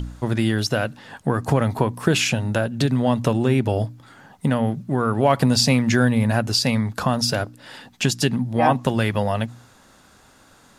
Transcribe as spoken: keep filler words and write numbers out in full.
over the years that were quote-unquote Christian that didn't want the label, you know, were walking the same journey and had the same concept, just didn't want yeah. the label on it.